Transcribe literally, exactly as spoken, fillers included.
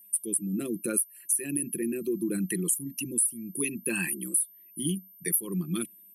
Los cosmonautas se han entrenado durante los últimos cincuenta años y, de forma más